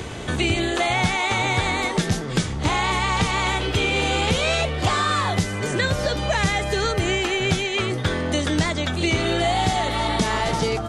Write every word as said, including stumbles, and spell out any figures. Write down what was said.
feeling. And it comes, it's no surprise to me. This magic feeling, magic